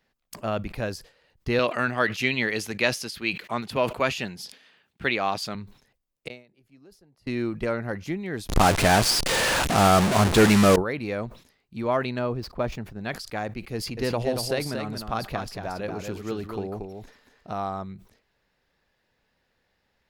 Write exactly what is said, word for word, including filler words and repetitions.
uh, because Dale Earnhardt Junior is the guest this week on the twelve Questions. Pretty awesome. And if you listen to Dale Earnhardt Junior's podcast um, on Dirty Mo Radio, you already know his question for the next guy because he did a whole, did a whole segment, segment on his podcast, podcast about, about it, which was really, really cool. cool. Um,